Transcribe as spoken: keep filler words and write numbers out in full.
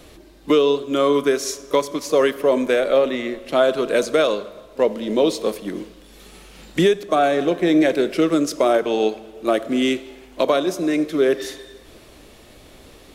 will know this gospel story from their early childhood as well, probably most of you. Be it by looking at a children's Bible like me, or by listening to it